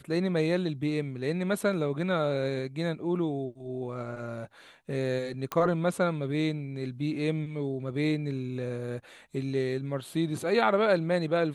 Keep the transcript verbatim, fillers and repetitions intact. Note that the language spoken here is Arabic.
تلاقيني ميال للبي ام، لان مثلا لو جينا جينا نقوله آه، آه، نقارن مثلا ما بين البي ام وما بين ال- ال- المرسيدس، اي عربيه الماني بقى،